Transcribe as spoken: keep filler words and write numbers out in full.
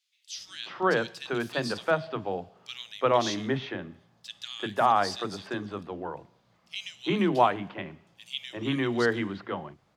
trip to attend a festival, but on a mission to die for the sins of the world. He knew why he came, and he knew where he was going.